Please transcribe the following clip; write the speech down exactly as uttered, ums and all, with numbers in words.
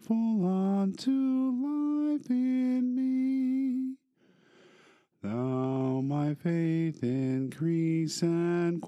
full unto life in me. Thou my faith increase and